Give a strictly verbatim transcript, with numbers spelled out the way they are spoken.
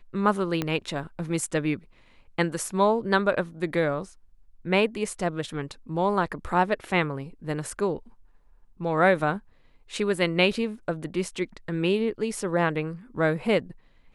motherly nature of Miss W and the small number of the girls made the establishment more like a private family than a school. Moreover, she was a native of the district immediately surrounding Roe Head,